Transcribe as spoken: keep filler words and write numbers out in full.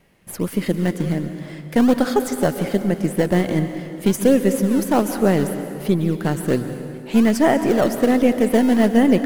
وفي خدمتهم كمتخصصة في خدمة الزبائن في سيرفيس نيو ساوث ويلز في نيوكاسل. حين جاءت إلى أستراليا تزامن ذلك